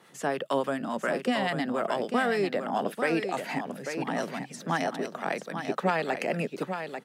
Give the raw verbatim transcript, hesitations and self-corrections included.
side over and over again, and we're all worried and all afraid of him. We smiled when he smiled, we cried when he cried, like any